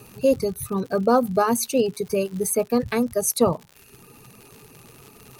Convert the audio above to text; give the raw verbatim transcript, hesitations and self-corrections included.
Located from above Bar Street to take the second anchor store.